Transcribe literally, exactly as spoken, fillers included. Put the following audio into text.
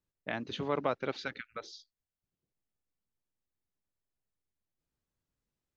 يعني انت شوف اربعة آلاف سكن بس.